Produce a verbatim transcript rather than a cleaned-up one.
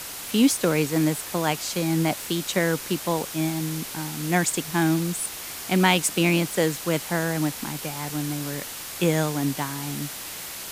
few stories in this collection that feature people in um, nursing homes and my experiences with her and with my dad when they were ill and dying.